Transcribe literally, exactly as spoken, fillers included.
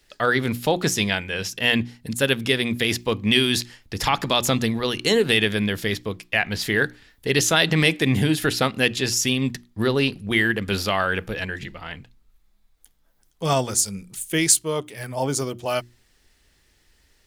are even focusing on this. And instead of giving Facebook news to talk about something really innovative in their Facebook atmosphere, they decided to make the news for something that just seemed really weird and bizarre to put energy behind. Well, listen, Facebook and all these other platforms